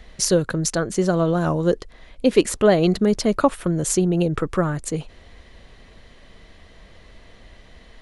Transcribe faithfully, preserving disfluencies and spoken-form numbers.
Circumstances I'll allow that, if explained, may take off from the seeming impropriety.